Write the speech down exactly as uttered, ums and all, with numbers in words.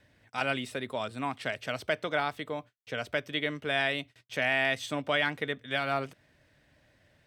alla lista di cose, no? Cioè c'è l'aspetto grafico, c'è l'aspetto di gameplay, c'è, ci sono poi anche le, le, le